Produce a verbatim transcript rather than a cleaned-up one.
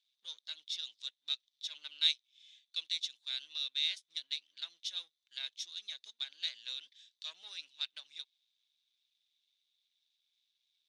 độ tăng trưởng vượt bậc trong năm nay. Công ty chứng khoán em bê ét nhận định Long Châu là chuỗi nhà thuốc bán lẻ lớn có mô hình hoạt động hiệu